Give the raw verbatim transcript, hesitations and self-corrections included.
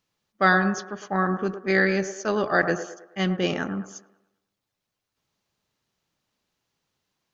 Barnes performed with various solo artists and bands.